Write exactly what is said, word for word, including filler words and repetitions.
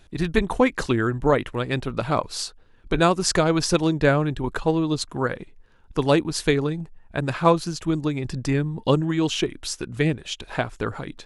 It had been quite clear and bright when I entered the house, but now the sky was settling down into a colorless gray, the light was failing, and the houses dwindling into dim, unreal shapes that vanished at half their height.